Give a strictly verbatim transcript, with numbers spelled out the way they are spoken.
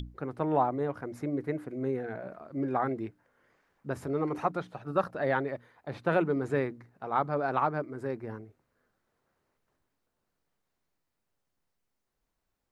ممكن اطلع مية وخمسين ميتين في المية من اللي عندي، بس ان انا ما اتحطش تحت ضغط، يعني اشتغل بمزاج، العبها بقى العبها بمزاج يعني.